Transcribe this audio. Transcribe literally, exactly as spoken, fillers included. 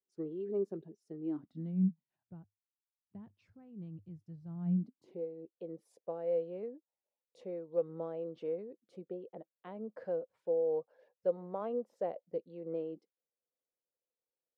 it's in the evening, sometimes it's in the afternoon, but that training is designed to inspire you, to remind you, to be an anchor for the mindset that you need